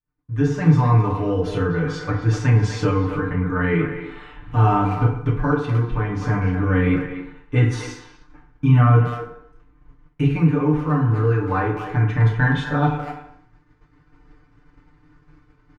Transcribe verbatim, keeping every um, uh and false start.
this thing's on the whole service. Like, this thing is so freaking great. Um, the, the parts you were playing sounded great. It's, you know, it can go from really light, kind of transparent stuff